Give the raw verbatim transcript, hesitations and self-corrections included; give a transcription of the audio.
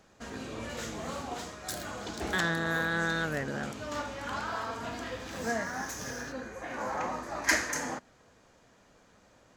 Ah, verdad.